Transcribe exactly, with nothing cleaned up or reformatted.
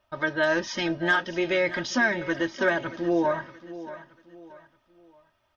However, though, seemed not to be very concerned with the threat of war.